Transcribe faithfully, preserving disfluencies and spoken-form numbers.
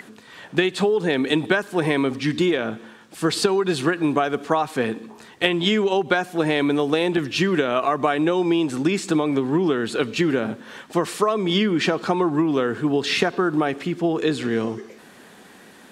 They told him, in Bethlehem of Judea, for so it is written by the prophet, and you, O Bethlehem, in the land of Judah, are by no means least among the rulers of Judah, for from you shall come a ruler who will shepherd my people Israel.